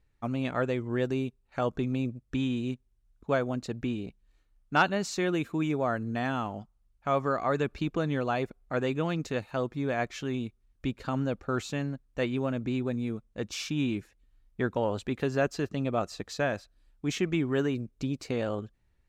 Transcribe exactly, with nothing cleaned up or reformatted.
I mean, are they really helping me be who I want to be? Not necessarily who you are now. However, are the people in your life, are they going to help you actually become the person that you want to be when you achieve your goals? Because that's the thing about success. We should be really detailed